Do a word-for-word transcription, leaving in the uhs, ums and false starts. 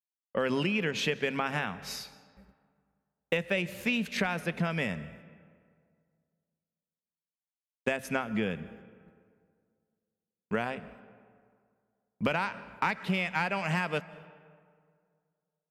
or leadership in my house. If a thief tries to come in, that's not good, right? But I, I can't, I don't have a